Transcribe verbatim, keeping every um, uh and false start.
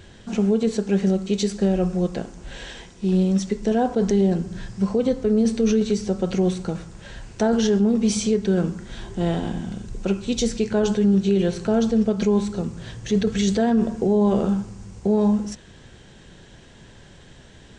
Проводится профилактическая работа. И инспектора Пэ Дэ Эн выходят по месту жительства подростков. Также мы беседуем э, практически каждую неделю с каждым подростком, предупреждаем о, о